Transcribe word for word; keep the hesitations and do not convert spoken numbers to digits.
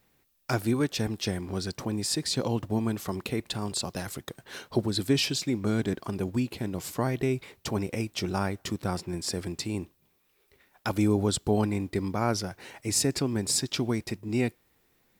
Aviwa Jem Jem was a twenty-six-year-old woman from Cape Town, South Africa, who was viciously murdered on the weekend of Friday, the twenty-eighth of July two thousand seventeen. Aviwa was born in Dimbaza, a settlement situated near